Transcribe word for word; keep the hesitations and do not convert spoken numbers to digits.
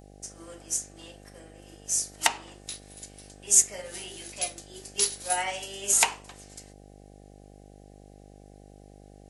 So this meat curry is sweet. This curry you can eat with rice,